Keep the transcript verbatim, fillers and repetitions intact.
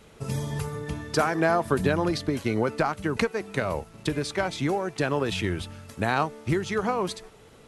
Time now for Dentally Speaking with Doctor Kvitko to discuss your dental issues. Now, here's your host,